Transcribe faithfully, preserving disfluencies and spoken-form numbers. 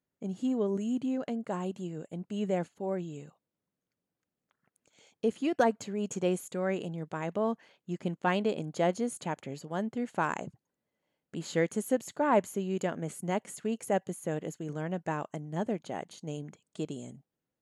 and He will lead you and guide you and be there for you. If you'd like to read today's story in your Bible, you can find it in Judges chapters one through five. Be sure to subscribe so you don't miss next week's episode as we learn about another judge named Gideon.